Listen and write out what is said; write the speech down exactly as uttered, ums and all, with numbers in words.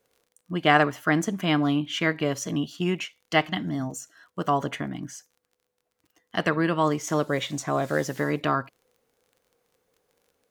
We gather with friends and family, share gifts, and eat huge, decadent meals with all the trimmings. At the root of all these celebrations, however, is a very dark